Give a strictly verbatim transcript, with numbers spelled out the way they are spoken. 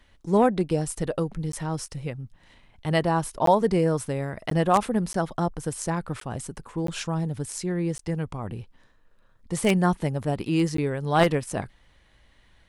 Lord de Guest had opened his house to him, and had asked all the Dales there, and had offered himself up as a sacrifice at the cruel shrine of a serious dinner party, to say nothing of that easier and lighter sacrifice